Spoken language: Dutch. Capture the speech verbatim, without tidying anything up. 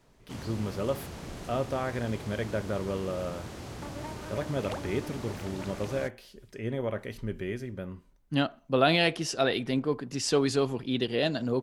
Ik wil mezelf uitdagen en ik merk dat ik daar wel... Uh, dat ik mij daar beter door voel. Maar dat is eigenlijk het enige waar ik echt mee bezig ben. Ja, belangrijk is... Allee, ik denk ook, het is sowieso voor iedereen. En ook